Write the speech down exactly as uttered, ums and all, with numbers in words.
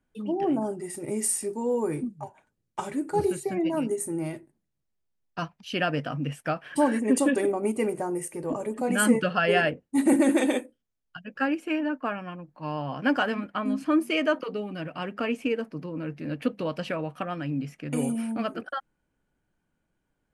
そうみたいな。なんですね。え、すごい。うん。あ、アルカおすすリ性なんめです。ですね。あ、調べたんですか？ そうですね。ちょっと今見てみたんですけど、アルカリなんと性って。早い。アルカリ性だからなのか。なんかでも、あの、酸性だとどうなる、アルカリ性だとどうなるっていうのはちょっと私はわからないんですけえど、なんかー